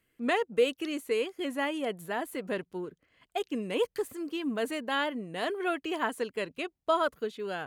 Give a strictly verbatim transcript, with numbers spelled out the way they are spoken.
میں بیکری سے غذائی اجزاء سے بھرپور ایک نئی قسم کی مزیدار نرم روٹی حاصل کر کے بہت خوش ہوا۔